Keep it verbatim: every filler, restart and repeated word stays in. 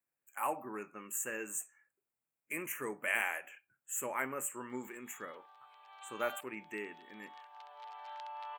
algorithm says intro bad, so I must remove intro. So that's what he did, and it